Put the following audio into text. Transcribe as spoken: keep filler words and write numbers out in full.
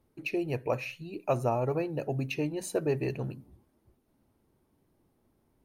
Neobyčejně plaší a zároveň neobyčejně sebevědomý.